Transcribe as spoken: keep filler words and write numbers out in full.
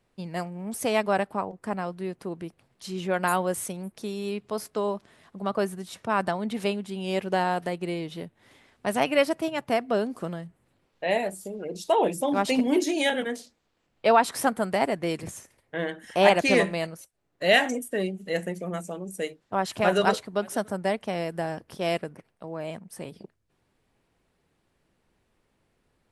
E não, não sei agora qual o canal do YouTube de jornal assim que postou alguma coisa do tipo, ah, da onde vem o dinheiro da, da igreja? Mas a igreja tem até banco, né? É, sim, eles estão, eles Eu estão, acho têm que muito dinheiro, né? eu acho que o Santander é deles. É. Era, pelo Aqui, menos. é, não sei, essa informação eu não sei. Eu acho que é, Mas eu acho vou, que o Banco Santander que é da que era ou é, não sei.